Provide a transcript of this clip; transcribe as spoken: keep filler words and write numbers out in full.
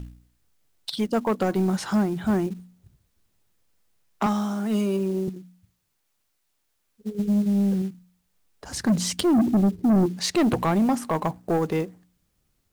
聞いたことあります。はい、はい。ああ、ええ、うーん。確かに試験、試験とかありますか学校で？